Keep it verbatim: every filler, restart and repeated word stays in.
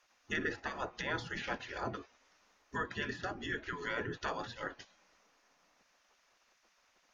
Ele estava tenso e chateado, porque ele sabia que o velho estava certo.